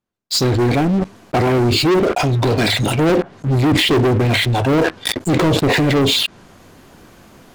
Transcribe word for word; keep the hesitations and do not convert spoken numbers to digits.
servirán para elegir al gobernador, vicegobernador y consejeros